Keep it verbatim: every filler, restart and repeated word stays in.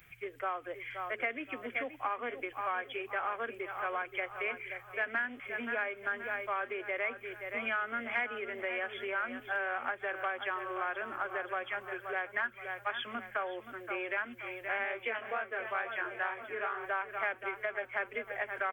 qaldı. Və təbii ki, bu çox ağır bir faciədir, ağır bir fəlakətdir və mən sizin yayından istifadə edərək dünyanın hər yerində yaşayan ə, Azərbaycanlıların, Azərbaycan türklərinə başımız sağ olsun deyirəm. Ə, Cənubi Azərbaycanda, İranda, Təbrizdə və Təbriz ətrafında